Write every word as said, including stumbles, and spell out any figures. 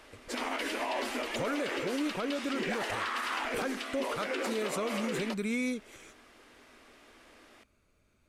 원래 고위 관료들을 비롯해 팔도 각지에서 유생들이